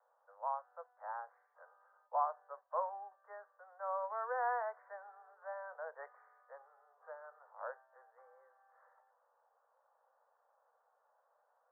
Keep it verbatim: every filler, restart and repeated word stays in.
and lots of cash, and lots of focus, and no erections, and addictions, and heart disease.